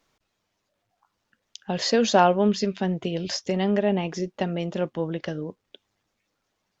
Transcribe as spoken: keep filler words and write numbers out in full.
Els seus àlbums infantils tenen gran èxit també entre el públic adult.